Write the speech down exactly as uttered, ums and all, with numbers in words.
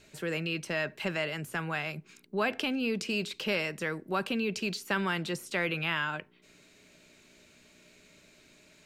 where they need to pivot in some way. What can you teach kids, or what can you teach someone just starting out?